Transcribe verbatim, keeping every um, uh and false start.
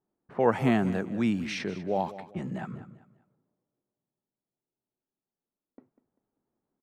beforehand that we should walk in them.